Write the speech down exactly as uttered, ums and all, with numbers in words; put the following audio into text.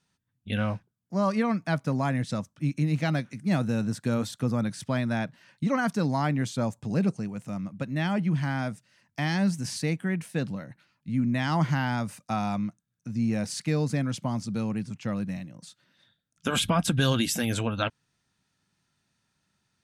you know? Well, you don't have to line yourself. He, he kind of, you know, the this ghost goes on to explain that you don't have to align yourself politically with them, but now you have, as the sacred fiddler, you now have um, the uh, skills and responsibilities of Charlie Daniels. The responsibilities thing is what I'm